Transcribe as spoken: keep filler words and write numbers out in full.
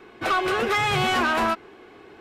हम हैं